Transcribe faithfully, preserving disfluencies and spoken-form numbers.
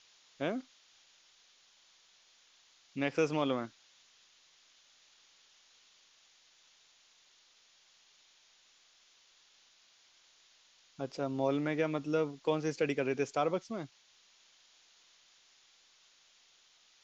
है। Nexus mall में। अच्छा, मॉल में क्या मतलब, कौन सी स्टडी कर रहे थे, स्टारबक्स में?